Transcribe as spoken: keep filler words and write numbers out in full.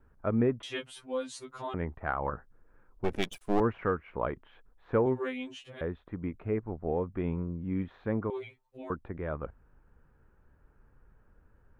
Amidships was the conning tower, with its four searchlights, so arranged as to be capable of being used singly or together.